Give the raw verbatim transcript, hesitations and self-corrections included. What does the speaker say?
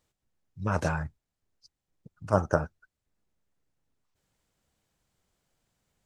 Ma dai, fantastico.